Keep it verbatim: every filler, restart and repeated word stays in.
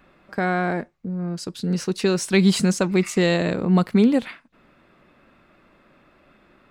Пока, собственно, не случилось трагичное событие Mac Miller.